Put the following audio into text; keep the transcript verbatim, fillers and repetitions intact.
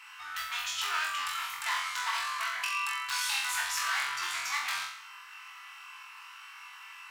Make sure to click that like button and subscribe to the channel.